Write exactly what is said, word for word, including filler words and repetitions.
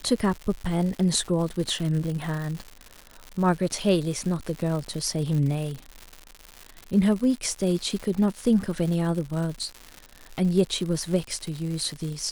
took up a pen and scrawled with trembling hand. Margaret Hale is not the girl to say him nay. In her weak state she could not think of any other words, and yet she was vexed to use these.